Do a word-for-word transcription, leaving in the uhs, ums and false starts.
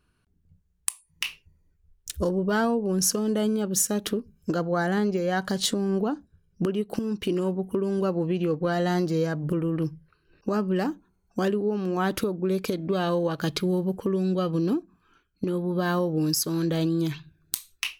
Obubaawo bunsondannya busatu nga bwa langi eya kacungwa buli kumpi n'obukulungwa bubiri obwa langi eya bbululu. Wabula waliwo omuwaati ogulekeddwawo wakati w'obukulungwa buno n'obubaawo bunsondannya.